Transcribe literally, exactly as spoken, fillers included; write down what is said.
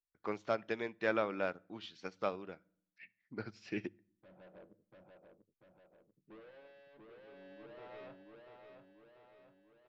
Constantemente al hablar. Uy, esa está dura. No sé. Yo pondría